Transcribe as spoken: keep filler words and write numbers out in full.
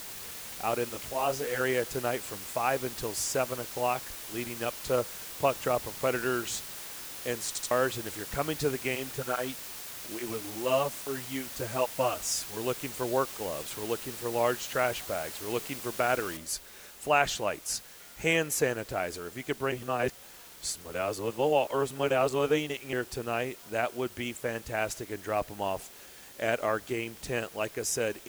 out in the plaza area tonight from five until seven o'clock, leading up to puck drop of Predators and Stars. And if you're coming to the game tonight, we would love for you to help us. We're looking for work gloves. We're looking for large trash bags. We're looking for batteries, flashlights, hand sanitizer. If you could bring my or here tonight, that would be fantastic, and drop them off at our game tent. Like I said,